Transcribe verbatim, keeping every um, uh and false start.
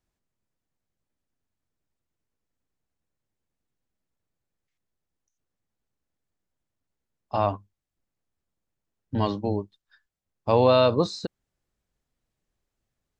اه، مظبوط. هو بص،